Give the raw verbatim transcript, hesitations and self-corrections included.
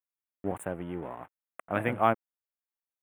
whatever you are. And I think I'm